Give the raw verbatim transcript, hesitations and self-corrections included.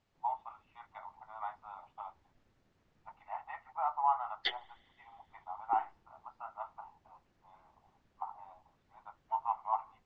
باوصل للشركه او الحاجه اللي انا عايز اشتغل فيها. لكن اهدافي بقى طبعا انا في اهداف كتير ممكن اعملها. عايز مثلا افتح آه، مع- آه، اسمه إيه ده؟ مطعم لوحدي،